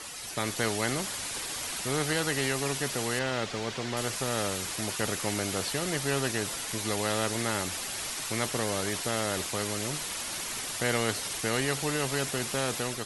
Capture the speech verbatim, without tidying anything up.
bastante bueno. Entonces fíjate que yo creo que te voy a te voy a tomar esa como que recomendación y fíjate que pues le voy a dar una una probadita al juego, ¿no? Pero este, oye Julio, fíjate, ahorita tengo que